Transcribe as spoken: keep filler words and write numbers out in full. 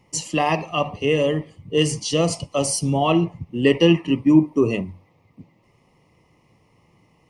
This flag up here is just a small little tribute to him.